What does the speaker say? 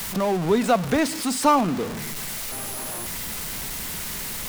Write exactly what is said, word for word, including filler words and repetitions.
you know, with the best sound.